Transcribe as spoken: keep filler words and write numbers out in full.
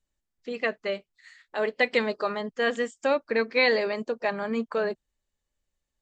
Fíjate, ahorita que me comentas esto, creo que el evento canónico de